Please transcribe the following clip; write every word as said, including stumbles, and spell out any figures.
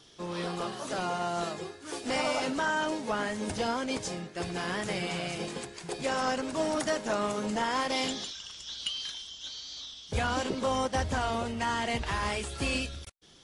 소용없어 내 마음 완전히 진땀나네 여름보다 더운 날엔 여름보다 더운 날엔 아이스티